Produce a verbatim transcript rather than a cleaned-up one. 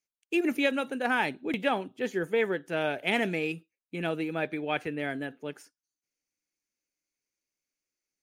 even if you have nothing to hide, which you don't, just your favorite uh, anime, you know, that you might be watching there on Netflix.